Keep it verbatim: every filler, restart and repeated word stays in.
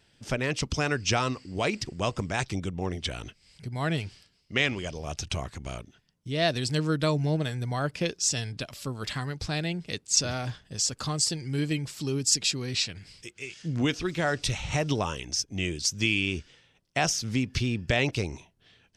Financial planner John White. Welcome back and good morning, John. Good morning. Man, we got a lot to talk about. Yeah, there's never a dull moment in the markets, and for retirement planning, it's uh, it's a constant moving, fluid situation. With regard to headlines news, the S V P banking